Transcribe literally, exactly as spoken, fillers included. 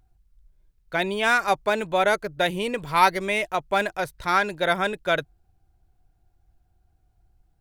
कनिआँ अपन बरक दहिन भागमे अपन स्थान ग्रहण करताह।